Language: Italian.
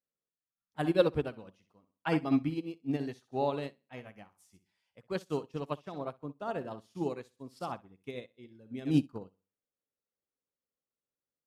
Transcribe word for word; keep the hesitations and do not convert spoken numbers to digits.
a livello pedagogico, ai bambini, nelle scuole, ai ragazzi. E questo ce lo facciamo raccontare dal suo responsabile che è il mio amico